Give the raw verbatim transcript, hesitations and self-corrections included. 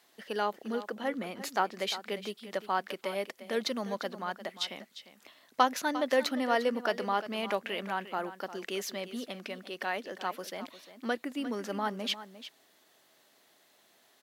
के खिलाफ मुल्क भर में इंसदाद दहशतगर्दी की दफात के तहत दर्जनों मुकदमात दर्ज हैं। पाकिस्तान में दर्ज होने वाले मुकदमात में डॉक्टर इमरान फारूक कत्ल केस में भी एम क्यू एम के कायद अल्ताफ हुसैन मरकजी मुल्ज़मान में